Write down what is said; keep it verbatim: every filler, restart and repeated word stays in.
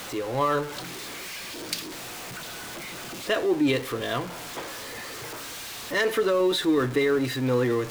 the alarm. That will be it for now. And for those who are very familiar with